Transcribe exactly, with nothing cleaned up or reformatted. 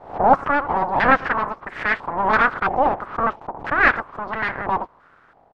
Deshalb, wenn die Anna kann man sich gefragt, wie wäre das bei dir? Befindest du da? Hast du jemanden, der dich